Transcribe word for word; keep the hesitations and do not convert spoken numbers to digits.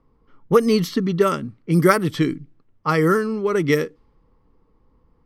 What needs to be done? Ingratitude. I earn what I get.